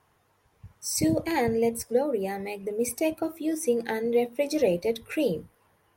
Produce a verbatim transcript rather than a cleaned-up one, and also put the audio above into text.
Sue Ann lets Gloria make the mistake of using unrefrigerated cream.